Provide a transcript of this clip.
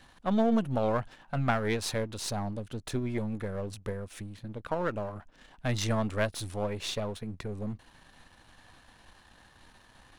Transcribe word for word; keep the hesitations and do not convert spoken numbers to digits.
A moment more, and Marius heard the sound of the two young girls' bare feet in the corridor, and Jondrette's voice shouting to them.